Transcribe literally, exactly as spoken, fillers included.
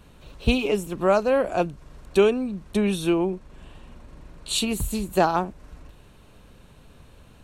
He is the brother of Dunduzu Chisita.